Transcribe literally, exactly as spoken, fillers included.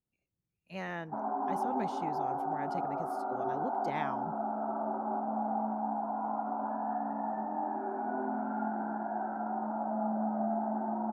And I still had my shoes on from where I'd taken the kids to school, and I looked down